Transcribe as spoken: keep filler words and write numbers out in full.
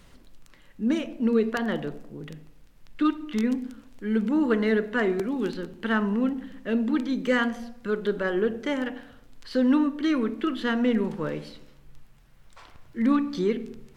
Mais nu e pas nada cura. Tutun, le bourg n'era pas heureuse, pramun, un boudigans per de balloter, se n'ompliu tot jamais l'oureis. L'outir,